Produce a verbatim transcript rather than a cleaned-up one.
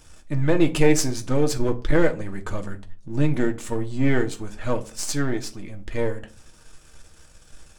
In many cases, those who apparently recovered lingered for years with health seriously impaired.